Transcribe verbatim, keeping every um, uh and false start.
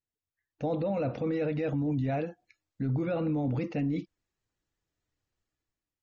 Pendant la Première Guerre mondiale, le gouvernement britannique